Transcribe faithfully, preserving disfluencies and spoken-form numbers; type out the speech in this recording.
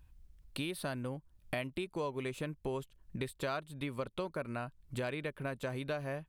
ਕੀ ਸਾਨੂੰ ਐਂਟੀਕੋਆਗੂਲੇਸ਼ਨ post discharge ਦੀ ਵਰਤੋਂ ਕਰਨਾ ਜਾਰੀ ਰੱਖਣਾ ਚਾਹੀਦਾ ਹੈ?